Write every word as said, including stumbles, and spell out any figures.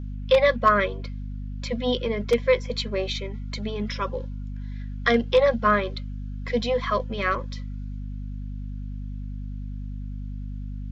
In a bind, to be in a different situation, to be in trouble. I'm in a bind. Could you help me out?